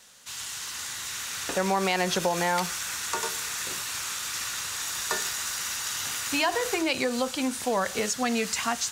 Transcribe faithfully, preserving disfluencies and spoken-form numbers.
They're more manageable now. The other thing that you're looking for is when you touch